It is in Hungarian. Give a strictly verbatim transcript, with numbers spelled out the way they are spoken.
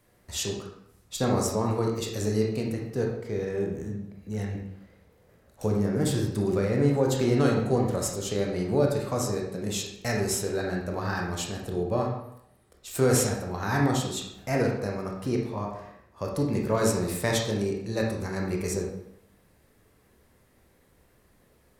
Sok. És nem az van, hogy, és ez egyébként egy tök uh, ilyen, hogy nem, nem is ez durva élmény volt, csak egy nagyon kontrasztos élmény volt, hogy hazajöttem, és először lementem a hármas metróba, és felszálltam a hármasra, és előttem van a kép, ha, ha tudnék rajzolni, festeni, le tudnám emlékezni.